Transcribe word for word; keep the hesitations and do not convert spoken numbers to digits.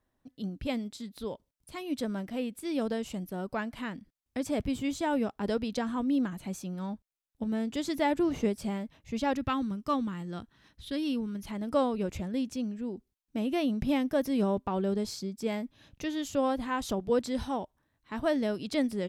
影片制作，参与者们可以自由的选择观看，而且必须是要有 Adobe 账号密码才行哦。我们就是在入学前，学校就帮我们购买了，所以我们才能够有权利进入。每一个影片各自有保留的时间，就是说它首播之后还会留一阵子的